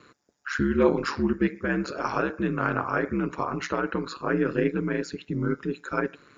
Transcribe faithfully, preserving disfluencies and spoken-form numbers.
Schüler und Schul-Big Bands erhalten in einer eigenen Veranstaltungsreihe regelmäßig die Möglichkeit,